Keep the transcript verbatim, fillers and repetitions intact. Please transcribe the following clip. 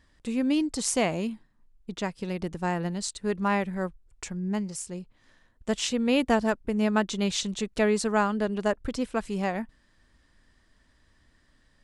"Do you mean to say," ejaculated the violinist, who admired her tremendously, "that she made that up in the imagination she carries around under that pretty fluffy hair?"